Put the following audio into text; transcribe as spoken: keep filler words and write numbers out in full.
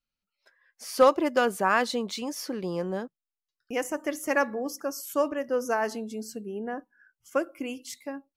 Sobredosagem de insulina. E essa terceira busca, sobredosagem de insulina, foi crítica